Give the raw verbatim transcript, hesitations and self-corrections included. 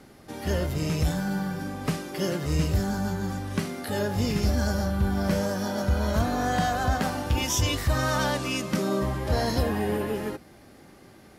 कभी आ, कभी आ, कभी आ, किसी खाली दोपहर